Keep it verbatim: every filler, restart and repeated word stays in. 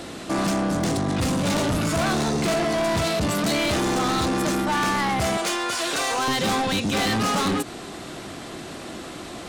Why don't we get